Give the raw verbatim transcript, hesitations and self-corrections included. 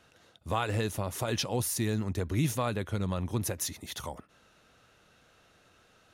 Wahlhelfer falsch auszählen und der Briefwahl, der könne man grundsätzlich nicht trauen.